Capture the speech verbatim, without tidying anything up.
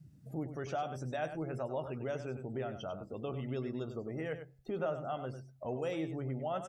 food for Shabbos, and that's where his halachic residence will be on Shabbos. Although he really lives over here, two thousand amas away is where he wants